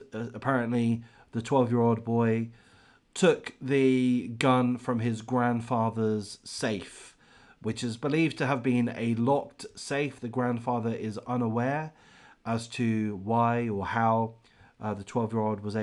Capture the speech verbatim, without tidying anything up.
uh, apparently the twelve-year-old boy took the gun from his grandfather's safe, which is believed to have been a locked safe. The grandfather is unaware as to why or how uh, the twelve-year-old was